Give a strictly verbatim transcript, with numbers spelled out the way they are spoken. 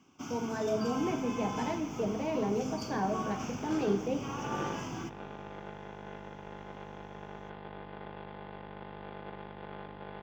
como a los dos meses, ya para diciembre del año pasado prácticamente,